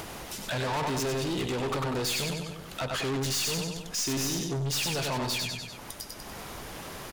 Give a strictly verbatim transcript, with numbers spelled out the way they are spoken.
Elle rend des avis et des recommandations après audition, saisie ou mission d'information.